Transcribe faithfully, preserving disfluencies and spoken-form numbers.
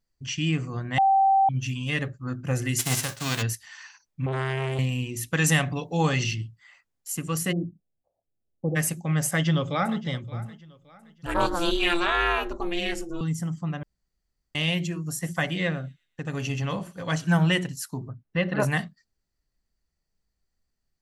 incentivo, né, em dinheiro para as licenciaturas. Mas, por exemplo, hoje, se você pudesse começar de novo lá no tempo, na Aham. amiguinha lá do começo do ensino fundamental médio, você faria pedagogia de novo? Eu acho, não, letra, desculpa. Letras, Pro- né?